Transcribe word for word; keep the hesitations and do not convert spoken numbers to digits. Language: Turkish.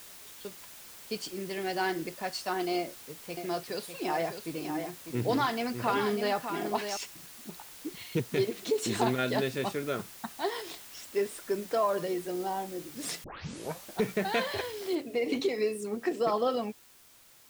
tutup hiç indirmeden birkaç tane tekme atıyorsun tekme ya ayak bileğine. Onu annemin Hı-hı. karnında yapmaya başladım. Gelip geçerken. İzin verdiğine şaşırdım. İşte sıkıntı orada, izin vermedi bize. Dedi ki biz bu kızı alalım.